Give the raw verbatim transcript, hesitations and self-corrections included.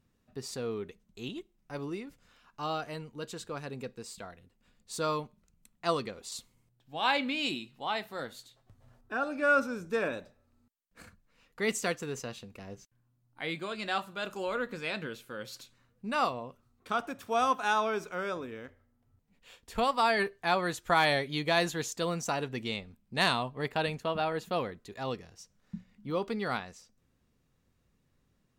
episode eight, I believe. Uh, and let's just go ahead and get this started. So, Elagos. Why me? Why first? Elagos is dead. Great start to the session, guys. Are you going in alphabetical order? Because Andrew's first. No. Cut to twelve hours earlier. twelve hour, hours prior, you guys were still inside of the game. Now, we're cutting twelve hours forward to Elagos. You open your eyes.